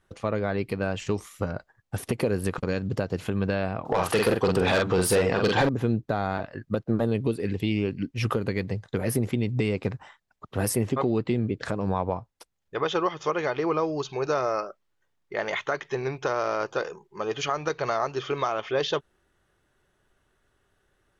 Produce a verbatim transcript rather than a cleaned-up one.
اتفرج عليه كده اشوف، آه، افتكر الذكريات بتاعت الفيلم ده وافتكر كنت بحبه ازاي. انا كنت بحب الفيلم بتاع باتمان، الجزء اللي فيه جوكر ده جدا. كنت بحس ان فيه ندية كده، كنت بحس ان فيه طب قوتين بيتخانقوا مع بعض. يا باشا روح اتفرج عليه، ولو اسمه ايه ده يعني احتجت ان انت ت- ما لقيتوش عندك، انا عندي الفيلم على فلاشة.